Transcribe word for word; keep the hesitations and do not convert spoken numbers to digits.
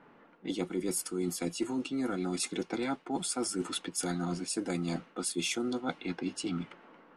Я приветствую инициативу Генерального секретаря по созыву специального заседания, посвященного этой теме.